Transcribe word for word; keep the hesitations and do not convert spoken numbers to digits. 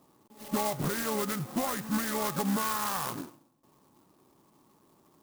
Stop healing and fight me like a man!